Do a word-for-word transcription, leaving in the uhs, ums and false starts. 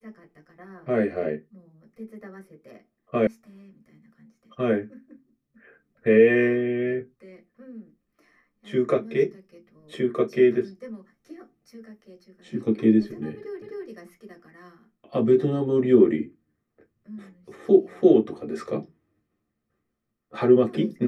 たかったから、はいはい。もう手伝わせて、はい。してみたいな感じで。はい。へえ。で、うん。中華系？中華系です。でも基本中華系中華系。中華系ですよね。ベトナム料理が好きだから。あ、ベトナム料理。フォフォーとかですか？春巻き？